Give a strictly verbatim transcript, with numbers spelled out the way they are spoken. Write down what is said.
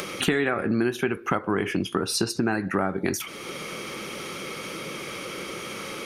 carried out administrative preparations for a systematic drive against